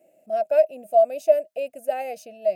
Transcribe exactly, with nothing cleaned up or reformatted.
म्हाका इन्फॉर्मेशन एक जाय आशिल्लें.